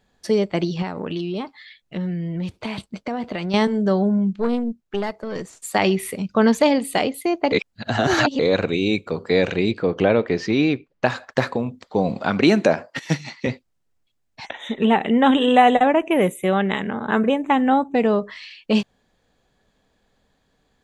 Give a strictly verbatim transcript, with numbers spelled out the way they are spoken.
Soy de Tarija, Bolivia. Em, me está- estaba extrañando un buen plato de saice. ¿Conoces el saice, Tarija? México. Qué rico, qué rico, claro que sí. ¿Estás, estás con, con hambrienta? La, no, la, la verdad que deseona, ¿no? Hambrienta no, pero